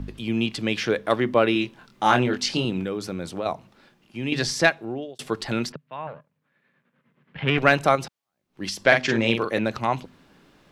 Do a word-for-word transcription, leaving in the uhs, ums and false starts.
you need to make sure that everybody on your team knows them as well. You need to set rules for tenants to follow. Pay rent on time. Respect your neighbor and the complex.